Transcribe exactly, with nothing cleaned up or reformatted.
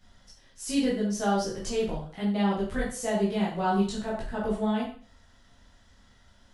seated themselves at the table. And now the prince said again, while he took up the cup of wine,